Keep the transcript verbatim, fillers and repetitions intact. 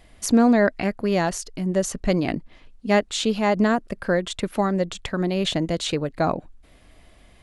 Milner acquiesced in this opinion, yet she had not the courage to form the determination that she would go.